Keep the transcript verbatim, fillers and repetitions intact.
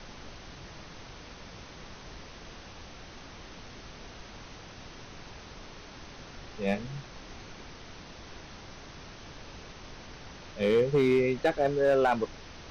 Dạ. Ừ, thì chắc em làm một